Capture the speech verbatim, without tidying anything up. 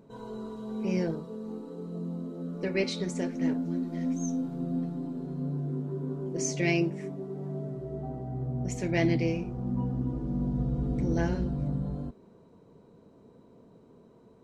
Feel the richness of that oneness, the strength, the serenity, the love.